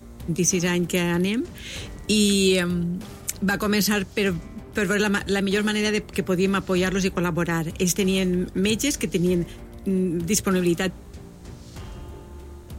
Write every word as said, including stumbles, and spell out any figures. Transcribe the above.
vint-i-sis anys que anem, i um, va començar per, per veure la, la millor manera de que podíem apoyar-los i col·laborar. Ells tenien metges que tenien mm, disponibilitat